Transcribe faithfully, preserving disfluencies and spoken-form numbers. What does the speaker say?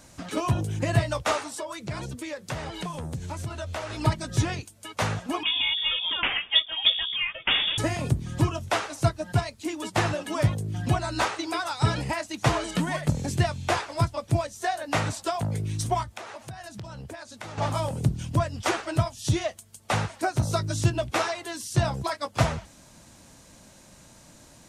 Cool, it ain't no puzzle, so he got to be a damn fool. I slid up on him like a G. With team, who the fuck the sucker think he was dealing with? When I knocked him out, I unhasty for his grit and stepped back and watched my point set. A nigga stoked me, sparked a fat ass button, passing to my homie. Wasn't tripping off shit, cause the sucker shouldn't have played himself like a punk.